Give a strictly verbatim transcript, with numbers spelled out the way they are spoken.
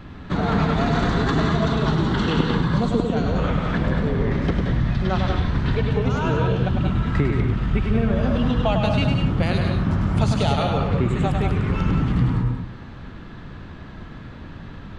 ठीक दिखने में बिल्कुल पाटा सी पहले फंस के आ रहा है।